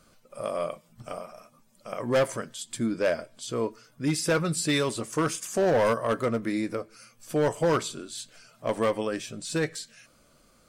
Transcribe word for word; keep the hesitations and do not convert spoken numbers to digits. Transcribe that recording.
uh, uh, uh, reference to that. So these seven seals, the first four are going to be the four horses of Revelation six.